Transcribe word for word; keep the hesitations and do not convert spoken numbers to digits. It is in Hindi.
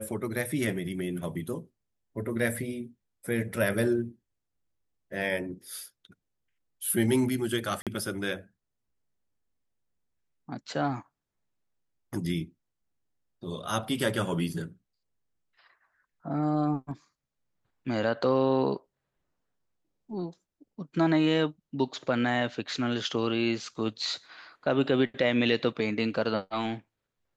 फोटोग्राफी है मेरी मेन हॉबी, तो फोटोग्राफी, फिर ट्रैवल एंड स्विमिंग भी मुझे काफी पसंद है। अच्छा। जी। तो आपकी क्या क्या हॉबीज हैं? आ, मेरा तो उ- उतना नहीं है। बुक्स पढ़ना है, फिक्शनल स्टोरीज कुछ। कभी कभी टाइम मिले तो पेंटिंग करता हूँ।